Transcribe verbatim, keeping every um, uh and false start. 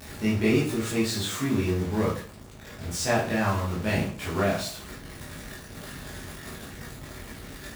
They bathed their faces freely in the brook and sat down on the bank to rest.